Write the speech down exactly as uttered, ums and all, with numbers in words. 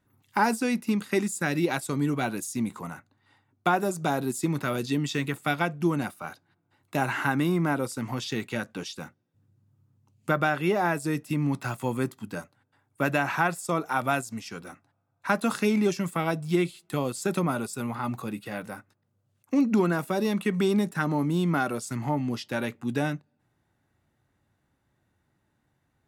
اعضای تیم خیلی سریع اسامی رو بررسی میکنن. بعد از بررسی متوجه میشن که فقط دو نفر در همه این مراسم ها شرکت داشتن و بقیه اعضای تیم متفاوت بودن و در هر سال عوض میشدن. حتی خیلیاشون فقط یک تا سه تا مراسم رو همکاری کردن. اون دو نفری هم که بین تمامی مراسم ها مشترک بودن